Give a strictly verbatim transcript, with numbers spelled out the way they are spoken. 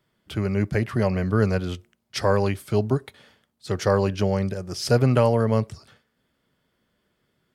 to a new Patreon member, and that is Charlie Philbrick. So Charlie joined at the seven dollars a month